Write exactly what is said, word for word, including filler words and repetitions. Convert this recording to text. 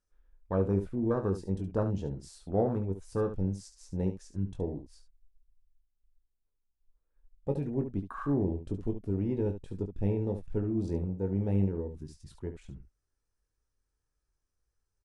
while they threw others into dungeons swarming with serpents, snakes, and toads. But it would be cruel to put the reader to the pain of perusing the remainder of this description.